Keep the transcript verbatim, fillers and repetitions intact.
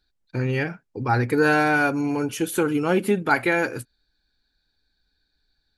ثانية، وبعد كده مانشستر يونايتد، بعد كده